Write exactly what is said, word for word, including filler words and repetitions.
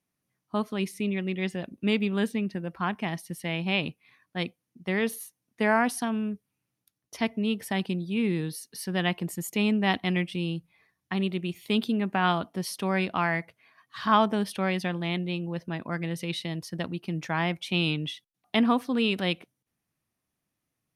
hopefully senior leaders that may be listening to the podcast to say, hey, like there's, there are some techniques I can use so that I can sustain that energy. I need to be thinking about the story arc, how those stories are landing with my organization so that we can drive change. And hopefully, like,